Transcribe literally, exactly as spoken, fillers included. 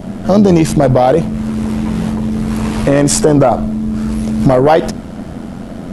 underneath my body and stand up. My right